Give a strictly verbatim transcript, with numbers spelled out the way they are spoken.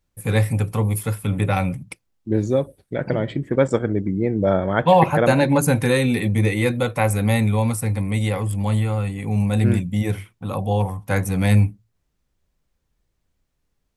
فراخ، انت بتربي فراخ في البيت عندك. بالظبط، لا كانوا عايشين في بزغ الليبيين بقى، ما عادش اه، في حتى الكلام هناك ده. مثلا تلاقي ال- البدايات بقى بتاع زمان، اللي هو مثلا كان بيجي يعوز ميه يقوم مالي من مم. البير، الابار بتاعت زمان.